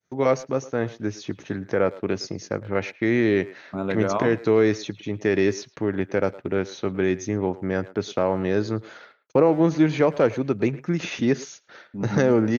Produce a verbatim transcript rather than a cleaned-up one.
Eu gosto bastante desse tipo de literatura, assim, sabe? Eu acho que É o que me legal? despertou esse tipo de interesse por literatura sobre desenvolvimento pessoal mesmo foram alguns livros de autoajuda bem clichês. Eu Uhum. li